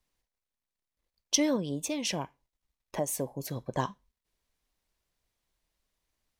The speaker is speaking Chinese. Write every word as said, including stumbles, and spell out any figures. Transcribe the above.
只有一件事儿，他似乎做不到。